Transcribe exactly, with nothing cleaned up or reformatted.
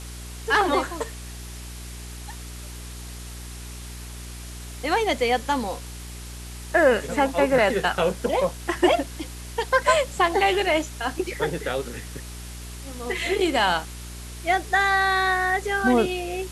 あ、もうえ、まいなちゃんやったもん。うん、さんかいぐらいやった。えさんかいぐらいした。でも無理だ。やったー、勝利。